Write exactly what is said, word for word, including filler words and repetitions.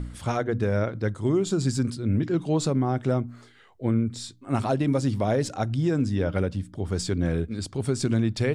Frage der, der Größe. Sie sind ein mittelgroßer Makler. Und nach all dem, was ich weiß, agieren Sie ja relativ professionell. Ist Professionalität